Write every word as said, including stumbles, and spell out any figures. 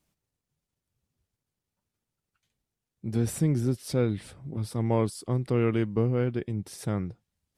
The Sphinx itself was almost entirely buried in sand.